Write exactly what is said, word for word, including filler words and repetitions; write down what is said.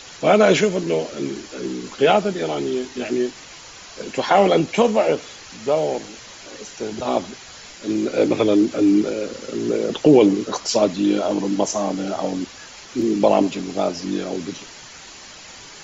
وأنا أشوف أنه القيادة الإيرانية يعني تحاول أن تضعف دور استهداف مثلا القوى الاقتصادية أو المصانع أو البرامج الغازية أو